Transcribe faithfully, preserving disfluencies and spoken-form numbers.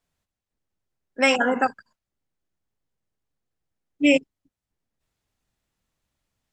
Venga, me toca. Sí.